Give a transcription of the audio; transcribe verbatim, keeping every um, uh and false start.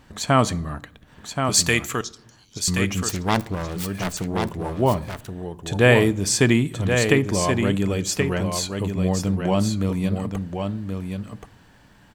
Housing market. The state first. The state emergency rent laws after World War One. Today, the city under state law regulates the rents of more than one million.